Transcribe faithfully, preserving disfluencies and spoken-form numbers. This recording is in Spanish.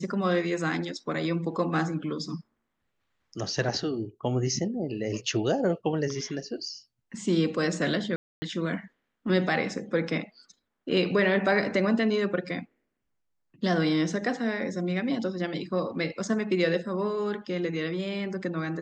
Hace como de diez años, por ahí un poco más incluso. ¿No será su, cómo dicen, el, el chugar o cómo les dicen esos? Sí, puede ser la Sugar, Sugar, me parece, porque, eh, bueno, él paga- tengo entendido porque la dueña de esa casa es amiga mía, entonces ella me dijo, me- o sea, me pidió de favor que le diera viento, que no ande